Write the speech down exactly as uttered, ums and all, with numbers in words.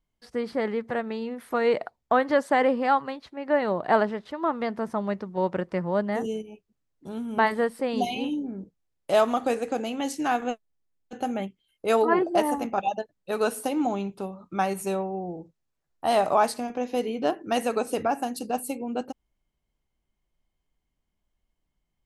Stitch ali pra mim foi onde a série realmente me ganhou. Ela já tinha uma ambientação muito boa pra terror, né? Sim. Uhum. Mas assim, e- Nem é uma coisa que eu nem imaginava também. Eu, pois essa é. temporada eu gostei muito, mas eu, é, eu acho que é a minha preferida, mas eu gostei bastante da segunda